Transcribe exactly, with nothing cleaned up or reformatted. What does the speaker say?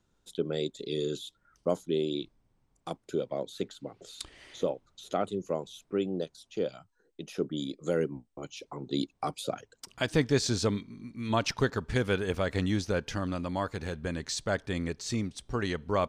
estimate is roughly up to about six months. So starting from spring next year, it should be very much on the upside. I think this is a much quicker pivot, if I can use that term, than the market had been expecting. It seems pretty abrupt.